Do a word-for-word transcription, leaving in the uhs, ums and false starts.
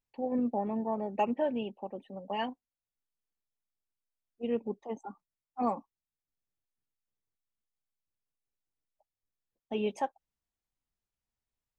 돈 버는 거는 남편이 벌어주는 거야? 일을 못해서. 어. 아 일 찾